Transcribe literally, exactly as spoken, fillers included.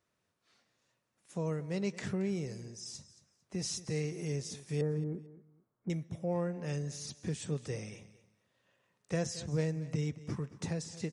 For many Koreans, this day is very important and special day. That's when they protested